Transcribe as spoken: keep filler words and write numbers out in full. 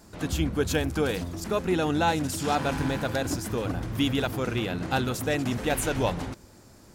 cinquecento e scoprila online su Abarth Metaverse Store. Vivi la for real allo stand in Piazza Duomo.